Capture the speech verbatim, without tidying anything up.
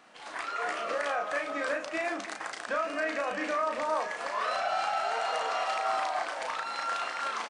Yeah, thank you. Let's give John Vega a big round of applause.